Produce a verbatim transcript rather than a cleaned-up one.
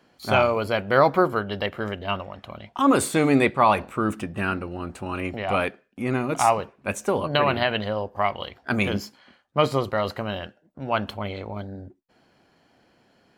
So uh, was that barrel proof, or did they proof it down to one twenty? I'm assuming they probably proofed it down to one twenty, yeah. but, you know, it's, I would, that's still up. No, in Heaven Hill, probably. I mean, because most of those barrels come in at one twenty-eight, one